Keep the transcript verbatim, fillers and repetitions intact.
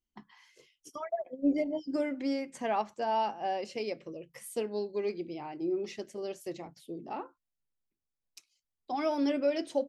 Sonra ince bulgur bir tarafta e, şey yapılır. Kısır bulguru gibi yani yumuşatılır sıcak suyla. Sonra onları böyle